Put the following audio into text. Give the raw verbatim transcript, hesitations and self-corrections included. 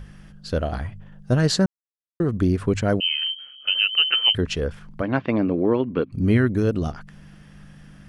said I. Then I sent a of beef which I kerchief by nothing in the world but mere good luck.